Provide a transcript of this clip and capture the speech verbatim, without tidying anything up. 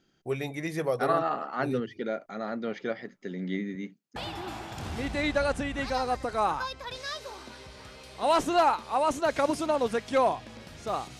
والانجليزي بقدر انا اقول عندي انجليزي. مشكله انا عندي مشكله في حته الانجليزي دي. 見ていたがついていかなかったか。合わすな合わすなカブスナの絶叫。さあ